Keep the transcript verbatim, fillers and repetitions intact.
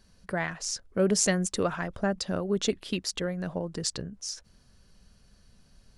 grass, road ascends to a high plateau, which it keeps during the whole distance.